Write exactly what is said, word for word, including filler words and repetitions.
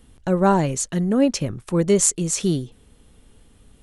Arise, anoint him, for this is he.